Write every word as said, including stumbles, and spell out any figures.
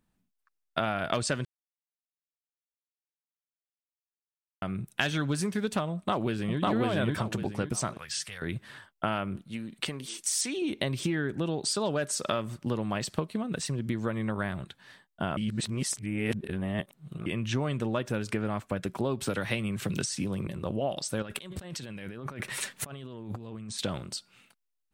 uh, oh, seventeen. Um, as you're whizzing through the tunnel, not whizzing, you're not you're whizzing, at a comfortable whizzing, clip. It's not really scary. Um, you can see and hear little silhouettes of little mice Pokemon that seem to be running around. Uh, enjoying the light that is given off by the globes that are hanging from the ceiling and the walls. They're like implanted in there. They look like funny little glowing stones.